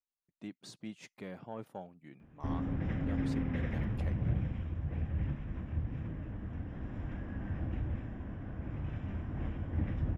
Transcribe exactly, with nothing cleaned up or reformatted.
DeepSpeech 嘅開放源碼音識別引擎。